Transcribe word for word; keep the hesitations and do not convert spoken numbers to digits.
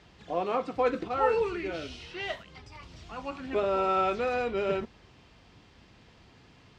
Oh no, I have to find the pirates Holy again. Holy shit! I wasn't here.